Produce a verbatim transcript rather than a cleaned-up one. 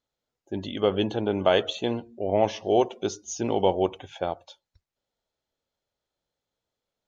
Sind die überwinternden Weibchen orangerot bis zinnoberrot gefärbt.